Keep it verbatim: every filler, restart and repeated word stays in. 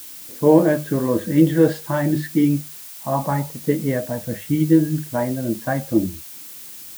Bevor er zur Los Angeles Times ging, arbeitete er bei verschiedenen kleineren Zeitungen.